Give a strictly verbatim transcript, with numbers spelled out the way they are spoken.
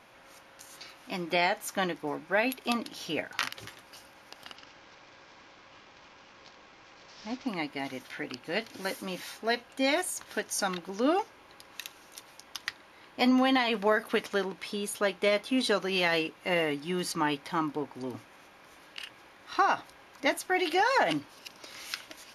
And that's going to go right in here. I think I got it pretty good. Let me flip this, put some glue. And when I work with little pieces like that, usually I uh, use my Tombow glue. Huh, that's pretty good.